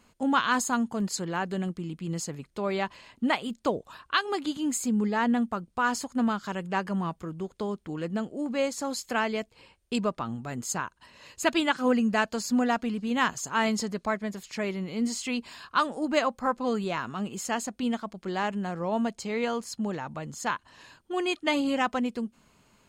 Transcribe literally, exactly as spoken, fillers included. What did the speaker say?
Umaasang konsulado ng Pilipinas sa Victoria na ito ang magiging simula ng pagpasok ng mga karagdagang mga produkto tulad ng ube sa Australia at iba pang bansa. Sa pinakahuling datos mula Pilipinas, ayon sa Department of Trade and Industry, ang ube o purple yam ang isa sa pinakapopular na raw materials mula bansa. Ngunit nahihirapan itong